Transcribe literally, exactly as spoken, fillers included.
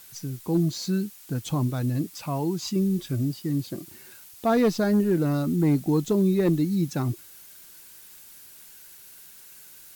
子公司的创办人曹兴诚先生。八月三日呢，美国众议院的议长